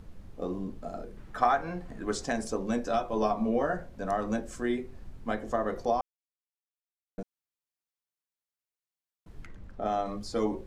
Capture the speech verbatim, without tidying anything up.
uh, cotton, which tends to lint up a lot more than our lint-free microfiber cloth. Um, so